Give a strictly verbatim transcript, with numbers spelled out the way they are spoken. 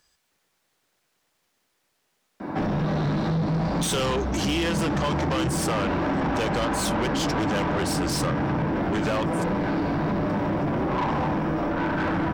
So he is a concubine's son that got switched with Empress's son. Without...